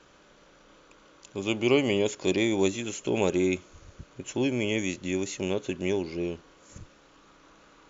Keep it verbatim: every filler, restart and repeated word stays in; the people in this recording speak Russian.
забирай меня скорей, увози за сто морей и целуй меня везде, восемнадцать мне уже